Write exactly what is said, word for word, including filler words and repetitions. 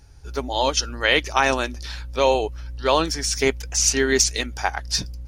demolished on Ragged Island, though dwellings escaped serious impact.